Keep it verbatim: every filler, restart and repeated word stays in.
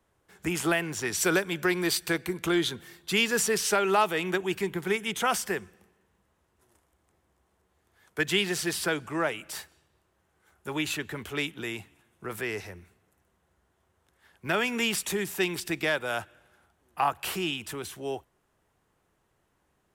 These lenses. So let me bring this to a conclusion. Jesus is so loving that we can completely trust him. But Jesus is so great that we should completely revere him. Knowing these two things together are key to us walking